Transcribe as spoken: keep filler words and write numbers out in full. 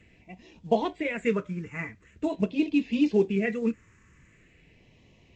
बहुत से ऐसे वकील हैं, तो वकील की फीस होती है जो उन